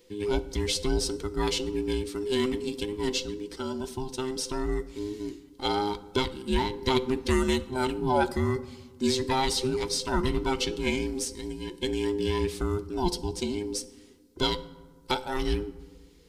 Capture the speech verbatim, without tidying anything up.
We hope there's still some progression to be made from him and he can eventually become a full-time star. Uh, but yeah, Doug McDermott, Lonnie Walker, these are guys who have started a bunch of games in the, in the N B A for multiple teams. But uh, are they